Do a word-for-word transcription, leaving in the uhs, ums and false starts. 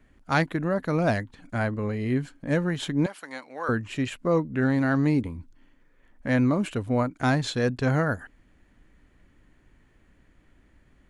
I could recollect, I believe, every significant word she spoke during our meeting, and most of what I said to her.